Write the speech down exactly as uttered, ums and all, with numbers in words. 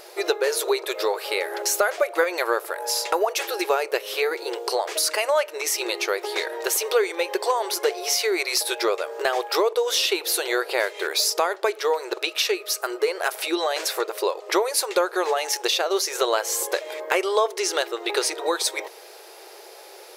The best way to draw hair. Start by grabbing a reference. I want you to divide the hair in clumps, kinda like in this image right here. The simpler you make the clumps, the easier it is to draw them. Now draw those shapes on your characters. Start by drawing the big shapes and then a few lines for the flow. Drawing some darker lines in the shadows is the last step. I love this method because it works with